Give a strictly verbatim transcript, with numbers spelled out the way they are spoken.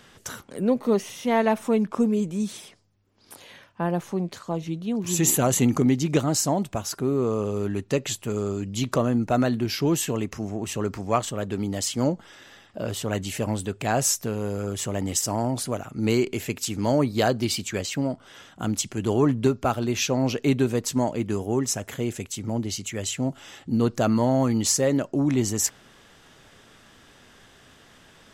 Donc c'est à la fois une comédie, à la fois une tragédie. C'est ça, c'est une comédie grinçante parce que euh, le texte euh, dit quand même pas mal de choses sur, les pouvo- sur le pouvoir, sur la domination, euh, sur la différence de caste, euh, sur la naissance, voilà. Mais effectivement, il y a des situations un petit peu drôles de par l'échange et de vêtements et de rôles. Ça crée effectivement des situations, notamment une scène où les esclaves